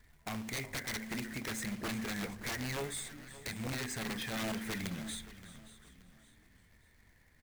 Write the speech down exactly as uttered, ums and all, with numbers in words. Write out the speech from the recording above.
Aunque esta característica se encuentra en los cánidos, es muy desarrollada en los felinos.